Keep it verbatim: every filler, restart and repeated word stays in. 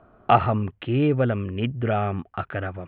अहं केवलं निद्राम् अकरवम्।